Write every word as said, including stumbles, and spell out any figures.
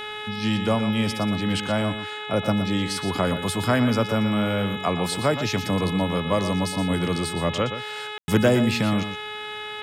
Gdzieś dom nie jest tam, gdzie mieszkają, ale tam, gdzie ich słuchają. Posłuchajmy zatem, albo wsłuchajcie się w tę rozmowę bardzo mocno, moi drodzy słuchacze. Wydaje mi się, że